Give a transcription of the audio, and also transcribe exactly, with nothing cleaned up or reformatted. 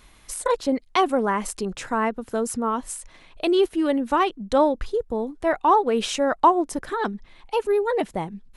Such an everlasting tribe of those moths, and if you invite dull people, they're always sure all to come, every one of them.